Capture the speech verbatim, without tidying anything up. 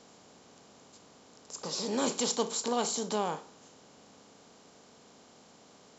скажи насте чтоб шла сюда